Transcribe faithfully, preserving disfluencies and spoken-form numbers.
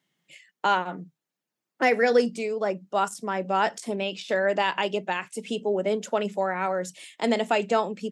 Um, I really do like bust my butt to make sure that I get back to people within twenty-four hours. And then if I don't, people